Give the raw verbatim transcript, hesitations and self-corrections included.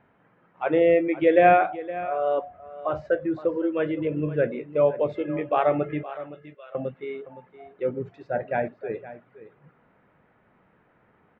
आणि मी गेल्या पाच सात दिवसापूर्वी माझी नेमणूक झाली, तेव्हापासून मी बारामती बारामती बारामती या गोष्टी सारख्या ऐकतोय